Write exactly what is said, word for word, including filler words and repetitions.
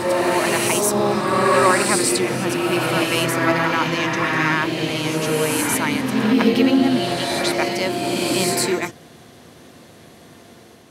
in a high school, you already have a student who has a pretty firm base of whether or not they enjoy math and they enjoy science. I'm giving them a unique perspective into